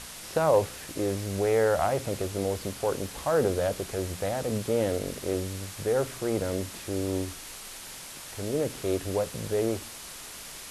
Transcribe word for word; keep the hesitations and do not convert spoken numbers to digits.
itself is where I think is the most important part of that, because that again is their freedom to communicate what they